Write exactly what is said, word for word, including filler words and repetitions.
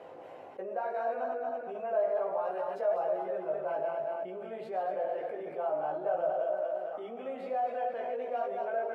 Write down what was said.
എന്താ കാരണം? നിങ്ങളെയൊക്കെ വരച്ച വരയിൽ നിർത്താൻ ഇംഗ്ലീഷുകാരുടെ ടെക്നിക്കാ നല്ലത്. ഇംഗ്ലീഷുകാരുടെ ടെക്നിക്കാ നിങ്ങളെ